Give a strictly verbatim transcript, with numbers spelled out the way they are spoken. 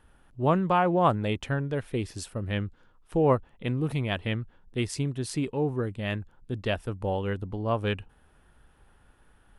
One by one they turned their faces from him, for, in looking at him, they seemed to see over again the death of Balder the Beloved.